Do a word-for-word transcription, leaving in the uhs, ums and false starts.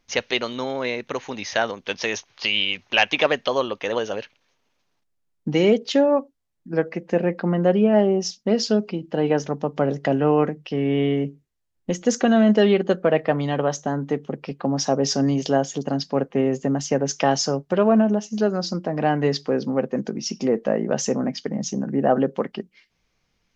pero no he profundizado. Entonces, sí, platícame todo lo que debo de saber. De hecho, lo que te recomendaría es eso, que traigas ropa para el calor, que estés con la mente abierta para caminar bastante, porque como sabes son islas, el transporte es demasiado escaso, pero bueno, las islas no son tan grandes, puedes moverte en tu bicicleta y va a ser una experiencia inolvidable porque